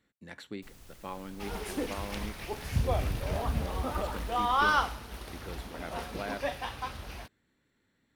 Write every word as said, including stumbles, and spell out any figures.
next week, the following week, the following week. We're just gonna keep doing it because we're having a blast.